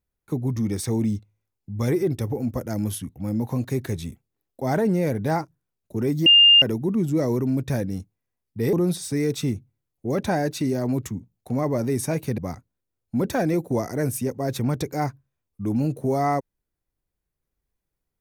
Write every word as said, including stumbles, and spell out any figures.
ka gudu da sauri, bari in tafi in faɗa musu maimakon kai ka je. Ƙwaron ya yarda, kurege ya da gudu zuwa wurin mutane, da ya wurinsu sai ya ce, wata ya ce ya mutu kuma ba zai sake ba. Mutane kuwa ransu ya ɓaci matuƙa, domin kuwa